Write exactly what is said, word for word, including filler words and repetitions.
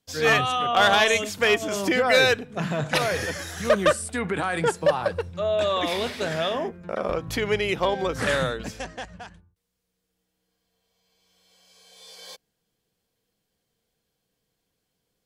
Shit, oh, our hiding space no. is too good. Good. good. You and your stupid hiding spot. Oh, what the hell? Oh, too many homeless errors.